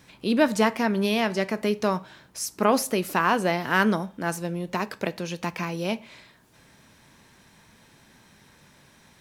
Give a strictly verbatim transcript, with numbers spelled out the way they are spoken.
Iba vďaka mne a vďaka tejto sprostej fáze, áno, nazvem ju tak, pretože taká je,